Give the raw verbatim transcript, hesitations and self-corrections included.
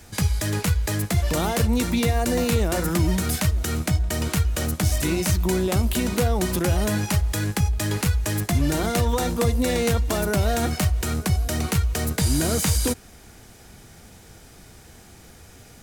Парни пьяные орут, здесь гулянки до утра. Новогодняя пора наступает.